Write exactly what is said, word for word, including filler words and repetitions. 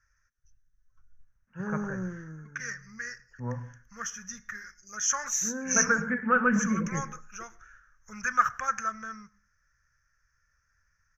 Jusqu'à après. Ok, mais tu vois, moi je te dis que la chance, mmh. genre, parce que moi, moi, je sur dis, le plan, de, genre, on ne démarre pas de la même